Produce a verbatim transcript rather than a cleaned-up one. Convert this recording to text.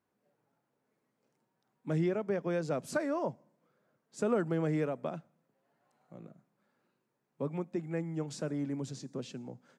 Mahirap eh, Kuya Zap. Sa'yo. Sa Lord, may mahirap ba? Wala. Huwag mong tignan yung sarili mo sa sitwasyon mo.